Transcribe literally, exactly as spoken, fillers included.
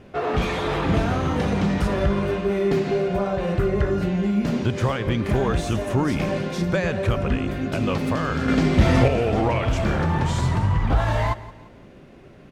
The driving force of Free, Bad Company, and The Firm. Paul Rogers.